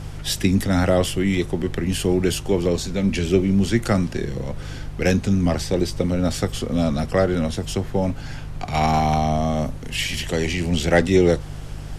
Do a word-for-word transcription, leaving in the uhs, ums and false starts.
Sting nahrál svoji jakoby první solovou desku a vzal si tam jazzový muzikanty, jo. Brenton Marsalis tam na, saxo, na, na klarinet, na saxofon a všichni říkali, ježíš, on zradil, jak